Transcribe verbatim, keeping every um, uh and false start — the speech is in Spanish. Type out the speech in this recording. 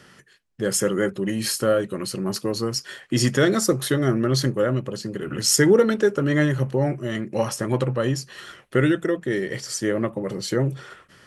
de hacer de turista y conocer más cosas. Y si te dan esa opción, al menos en Corea, me parece increíble. Seguramente también hay en Japón en- o hasta en otro país, pero yo creo que esto sería una conversación